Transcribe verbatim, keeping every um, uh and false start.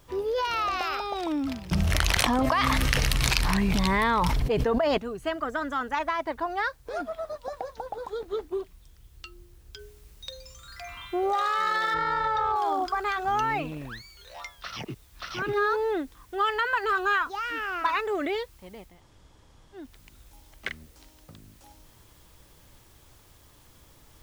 Yeah. Thơm quá. Thôi nào, để tớ bể thử xem có giòn giòn dai dai thật không nhá. Wow, bạn Hằng ơi. Ngon không? Ngon lắm bạn Hằng ạ. Yeah. Bạn ăn thử đi. Thế để tớ.